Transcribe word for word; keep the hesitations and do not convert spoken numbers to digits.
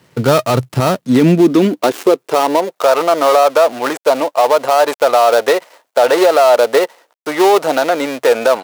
ಗ ಅರ್ಥ ಎಂಬುದುಂ ಅಶ್ವತ್ಥಾಮಂ ಕರ್ಣನೊಳಾದ ಮುಳಿಸನು ಅವಧಾರಿಸಲಾರದೆ ತಡೆಯಲಾರದೆ ಸುಯೋಧನನ ನಿಂತೆಂದಂ.